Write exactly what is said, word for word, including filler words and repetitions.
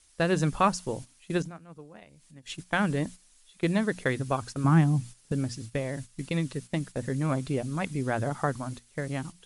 That is impossible. She does not know the way, and if she found it, she could never carry the box a mile, said Missus Bear, beginning to think that her new idea might be rather a hard one to carry out.